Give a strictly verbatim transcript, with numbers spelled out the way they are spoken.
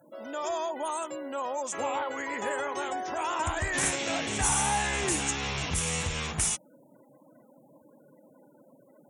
No one knows why we hear them cry in the night.